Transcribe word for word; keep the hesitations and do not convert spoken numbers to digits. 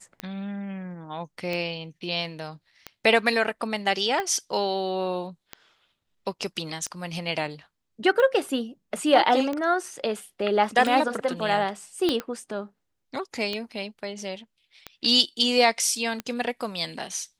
Mm, ok, entiendo. ¿Pero me lo recomendarías o, o qué opinas como en general? Yo creo que sí, sí, Ok, al menos este, las darle primeras la dos oportunidad. temporadas, sí, justo. Ok, ok, puede ser. ¿Y, y de acción qué me recomiendas?